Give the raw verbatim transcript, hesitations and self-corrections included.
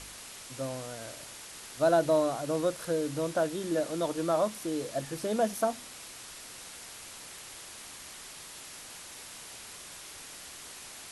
dans, euh, voilà, dans, dans votre, dans ta ville au nord du Maroc, c'est Al Hoceima, c'est ça?